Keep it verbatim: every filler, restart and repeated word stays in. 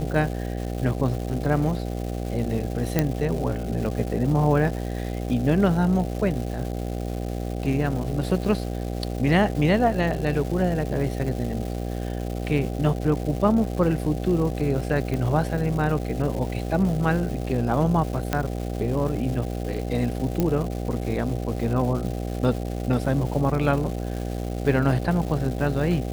Nunca nos concentramos en el presente o en lo que tenemos ahora y no nos damos cuenta que, digamos, nosotros, mirá, mirá la, la, la locura de la cabeza que tenemos, que nos preocupamos por el futuro, que, o sea, que nos va a salir mal o que no, o que estamos mal, que la vamos a pasar peor y nos, en el futuro, porque digamos, porque no, no, no sabemos cómo arreglarlo, pero nos estamos concentrando ahí.